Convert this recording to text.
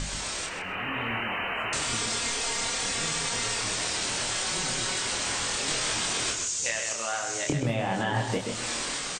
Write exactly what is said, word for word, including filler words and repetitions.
Mega nada.